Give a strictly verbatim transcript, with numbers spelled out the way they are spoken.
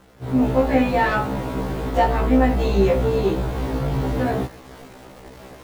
หนูก็พยายามจะทำให้มันดีอะพี่